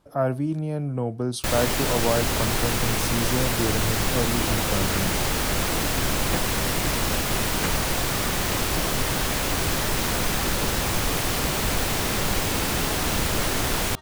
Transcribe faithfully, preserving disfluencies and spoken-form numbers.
Arvernian nobles tried to avoid confronting Caesar during his early incursions.